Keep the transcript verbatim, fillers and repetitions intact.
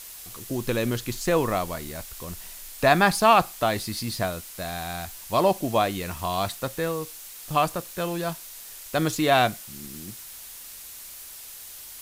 kuuntelee myöskin seuraavan jatkon. Tämä saattaisi sisältää valokuvaajien haastatel- haastatteluja, tämmöisiä